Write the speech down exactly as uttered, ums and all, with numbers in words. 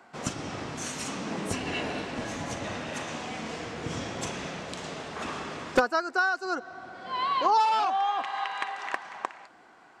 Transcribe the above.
자, 자, 자, 자, 자, 오!